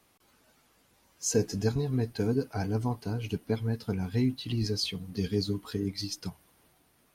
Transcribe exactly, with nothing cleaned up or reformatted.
Cette dernière méthode a l'avantage de permettre la réutilisation des réseaux préexistants.